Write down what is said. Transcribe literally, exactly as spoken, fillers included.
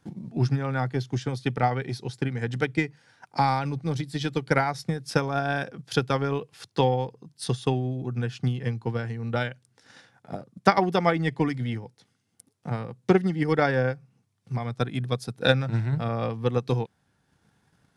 už měl nějaké zkušenosti právě i s ostrými hatchbacky a nutno říci, že to krásně celé přetavil v to, co jsou dnešní enkové Hyundai. Ta auta mají několik výhod. První výhoda je, máme tady i dvacet N, mm-hmm. vedle toho